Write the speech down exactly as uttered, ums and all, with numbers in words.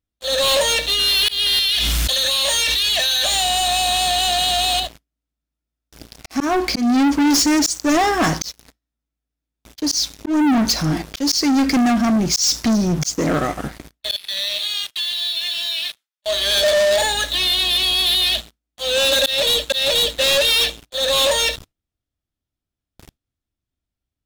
How can you resist that? Just one more time, just so you can know how many speeds there are.